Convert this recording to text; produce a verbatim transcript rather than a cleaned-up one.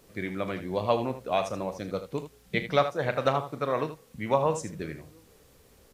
පිරිමි ළමයි විවාහ වුණොත් ආසන්න වශයෙන් ගත්තොත් එක් ලක්ෂ හැට දහසක් විතර අලුත් විවාහ සිද්ධ වෙනවා.